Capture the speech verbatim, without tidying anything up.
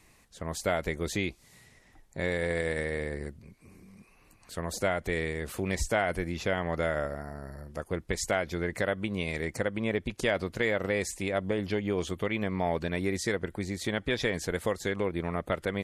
sono state così, eh, sono state funestate, diciamo, da, da quel pestaggio del carabiniere. Il carabiniere picchiato, tre arresti a Belgioioso, Torino e Modena. Ieri sera perquisizione a Piacenza, le forze dell'ordine in un appartamento